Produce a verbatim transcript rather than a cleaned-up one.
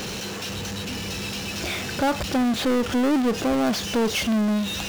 Как танцуют люди по-восточному.